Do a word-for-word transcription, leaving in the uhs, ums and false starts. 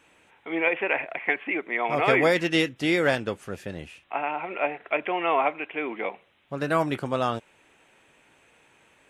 I mean, I said I, I can't see with my own okay, eyes. Okay, where did the deer end up for a finish? I haven't. I, I don't know. I haven't a clue, Joe. Well, they normally come along.